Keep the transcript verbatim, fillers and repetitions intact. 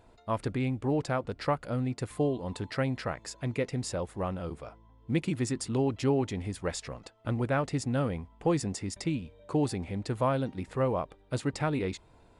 after being brought out the truck only to fall onto train tracks and get himself run over. Mickey visits Lord George in his restaurant, and without his knowing, poisons his tea, causing him to violently throw up, as retaliation.